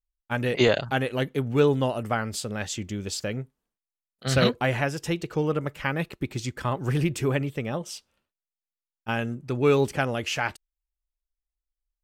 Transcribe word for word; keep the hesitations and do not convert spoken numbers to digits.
and it yeah. and it like it will not advance unless you do this thing. Mm-hmm. So I hesitate to call it a mechanic because you can't really do anything else, and the world kind of like shatters.